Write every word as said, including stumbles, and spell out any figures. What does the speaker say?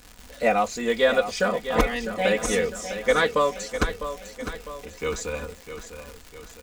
And I'll see you again at the show. Thank you. Good night, folks. Good night, folks. Good night, folks. Go sad. Go sad. Go sad.